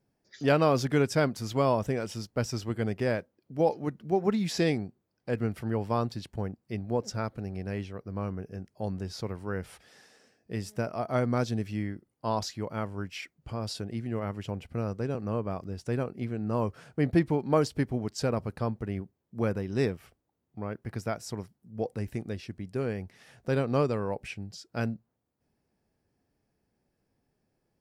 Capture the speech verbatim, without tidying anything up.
Yeah, no, it was a good attempt as well. I think that's as best as we're going to get. What would what what are you seeing, Edmund, from your vantage point in what's happening in Asia at the moment in, on this sort of riff? Is that I, I imagine if you ask your average person, even your average entrepreneur, they don't know about this. They don't even know. I mean, people, most people would set up a company where they live, right? Because that's sort of what they think they should be doing. They don't know there are options. And